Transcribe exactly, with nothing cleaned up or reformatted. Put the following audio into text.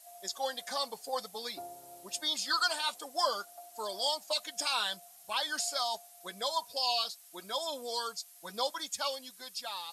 is going to come before the belief, which means you're going to have to work for a long fucking time by yourself with no applause, with no awards, with nobody telling you good job.